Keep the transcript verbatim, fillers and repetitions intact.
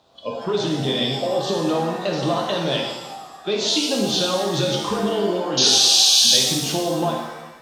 A prison gang, also known as La M A. They see themselves as criminal warriors. They control money,